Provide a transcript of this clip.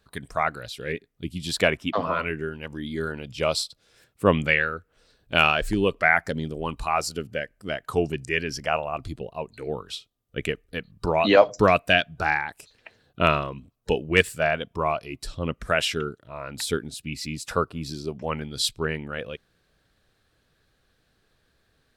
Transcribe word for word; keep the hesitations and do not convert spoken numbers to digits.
in progress, right? Like you just got to keep uh-huh. monitoring every year and adjust from there. Uh, if you look back, I mean, the one positive that, that COVID did is it got a lot of people outdoors. Like it, it brought, yep. brought that back. Um, but with that, it brought a ton of pressure on certain species. Turkeys is the one in the spring, right? Like